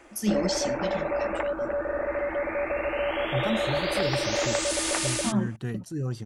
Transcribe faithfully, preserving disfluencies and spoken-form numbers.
自由行的这种感觉呢？我当时是自由行去，就是对自由行